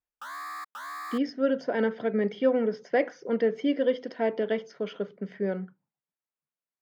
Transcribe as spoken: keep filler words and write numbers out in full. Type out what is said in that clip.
Dies würde zu einer Fragmentierung des Zwecks und der Zielgerichtetheit der Rechtsvorschriften führen.